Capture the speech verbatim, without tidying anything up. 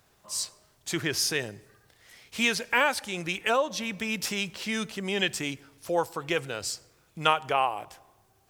to his sin. He is asking the L G B T Q community for forgiveness, not God.